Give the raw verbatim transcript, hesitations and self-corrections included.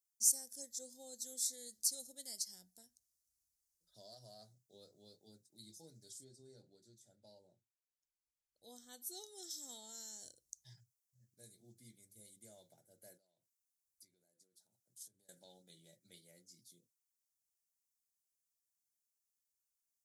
下课之后就是请我喝杯奶茶吧。好啊好啊，我我我以后你的数学作业我就全包了。哇，这么好啊！那你务必明天一定要把它带到这个篮球场，顺便帮我美言美言几句。